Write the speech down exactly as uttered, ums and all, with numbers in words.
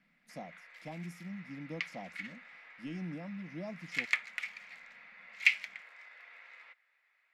saat. Kendisinin yirmi dört saatini yayınlayan bir reality show.